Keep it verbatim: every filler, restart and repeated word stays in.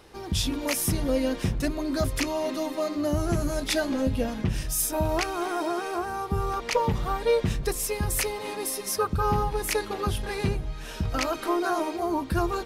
Чима силая, те мангав трудова начала яр. Савала похари, те си асини виси скакова секогаш ми. Ако на мукава